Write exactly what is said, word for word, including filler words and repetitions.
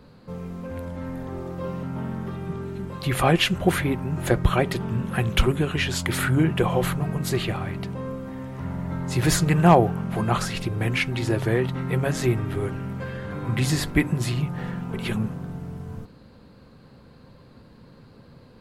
Die falschen Propheten verbreiteten ein trügerisches Gefühl der Hoffnung und Sicherheit. Sie wissen genau, wonach sich die Menschen dieser Welt immer sehnen würden, und dieses bitten sie mit ihrem